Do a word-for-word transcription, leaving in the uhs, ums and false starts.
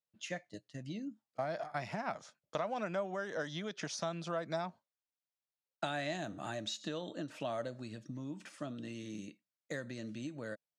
checked it. Have you? I, I have, but I want to know, where are you at your son's right now? I am. I am still in Florida. We have moved from the Airbnb where